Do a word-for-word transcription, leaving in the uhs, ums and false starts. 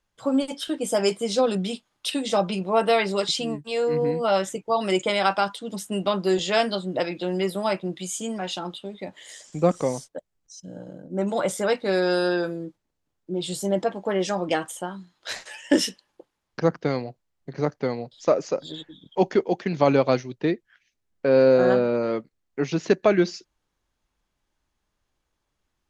Premier truc, et ça avait été genre le big truc, genre Big Brother is watching Mhm. Mhm. you. Euh, c'est quoi? On met des caméras partout. Donc c'est une bande de jeunes dans une, avec, dans une maison avec une piscine, machin, un truc. D'accord. Euh, mais bon, et c'est vrai que. Mais je sais même pas pourquoi les gens regardent ça. Exactement. Exactement. Ça, ça, Je- aucune, aucune valeur ajoutée. Voilà. Euh, je sais pas le,